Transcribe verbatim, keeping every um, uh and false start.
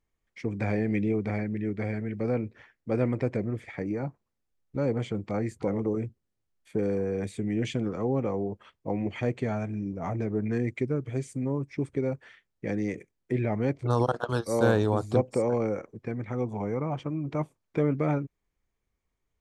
شوف ده هيعمل ايه وده هيعمل ايه وده هيعمل إيه، بدل بدل ما انت تعمله في الحقيقة. لا يا باشا، انت عايز تعمله ايه؟ في سيميوليشن الاول، او او محاكي على ال- على برنامج كده، بحيث ان هو تشوف كده يعني ايه العمليات. الموضوع يتعمل اه ازاي وهتتم بالظبط، ازاي. اه تعمل حاجة صغيرة عشان تعرف تعمل بقى